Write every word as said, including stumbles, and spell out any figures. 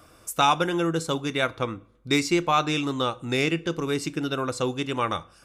സ്ഥാപനങ്ങളുടെ സൗകര്യാർത്ഥം ദേശീയപാതയിൽ നിന്ന് നേരിട്ട് പ്രവേശിക്കുന്നതിനുള്ള സൗകര്യമാണ്